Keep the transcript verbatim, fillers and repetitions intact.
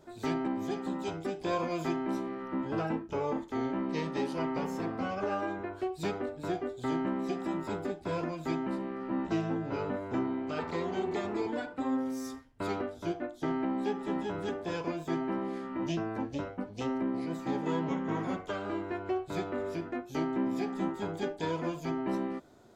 Zut, zut, zut, zut, zut, la tortue est déjà passée par là. Zut, zut, zut, zut, zut, zut, zut, zut, il ne faut pas qu'elle gagne la course. Zut, zut, zut, zut, zut, zut, zut, zut, vite, vite, vite, je suis vraiment en retard. Zut, zut, zut, zut, zut, zut, zut, zut.